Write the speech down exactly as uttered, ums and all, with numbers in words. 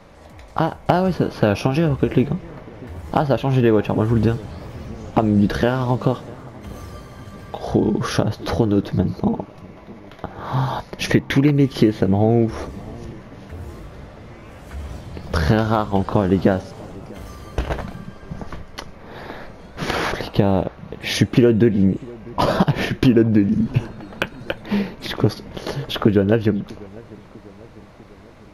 Ah, ah ouais, ça, ça a changé Rocket League. Hein. Ah, ça a changé les voitures, moi je vous le dis. Ah, mais du très rare encore. Gros, je suis astronaute maintenant. Je fais tous les métiers, ça me rend ouf. Très rare encore les gars. Pff, les gars, je suis pilote de ligne. Je suis pilote de ligne. je, je conduis un avion.